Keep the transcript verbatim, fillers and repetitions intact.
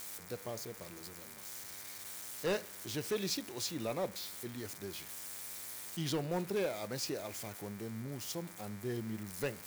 dépensés par les événements. Et je félicite aussi l'ANAD et l'I F D G. Ils ont montré à M. Alpha Condé, nous sommes en deux mille vingt.